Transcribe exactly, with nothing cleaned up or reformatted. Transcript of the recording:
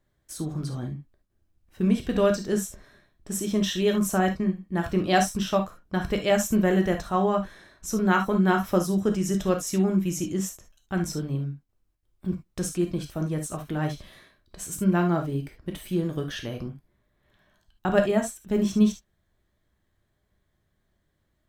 suchen sollen. Für mich bedeutet es, dass ich in schweren Zeiten, nach dem ersten Schock, nach der ersten Welle der Trauer, so nach und nach versuche, die Situation, wie sie ist, anzunehmen. Und das geht nicht von jetzt auf gleich. Das ist ein langer Weg mit vielen Rückschlägen. Aber erst, wenn ich nicht